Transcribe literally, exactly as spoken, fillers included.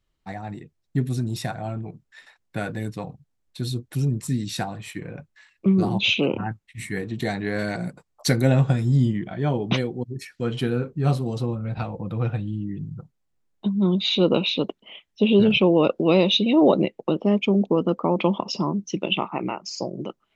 打压你，又不是你想要的那种的那种，就是不是你自己想学的，然嗯，后是。拿去学，就感觉整个人很抑郁啊。要我没有我，我就觉得，要是我说我没他，我都会很抑郁，你知道吗？嗯，是的，是的，就是就对，是我我也是，因为我那我在中国的高中好像基本上还蛮松的。